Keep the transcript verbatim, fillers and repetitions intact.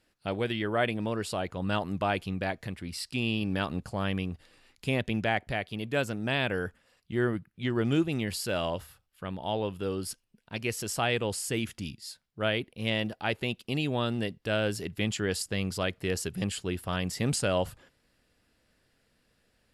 Uh, whether you're riding a motorcycle, mountain biking, backcountry skiing, mountain climbing, camping, backpacking, it doesn't matter. You're you're removing yourself from all of those, I guess, societal safeties, right? And I think anyone that does adventurous things like this eventually finds himself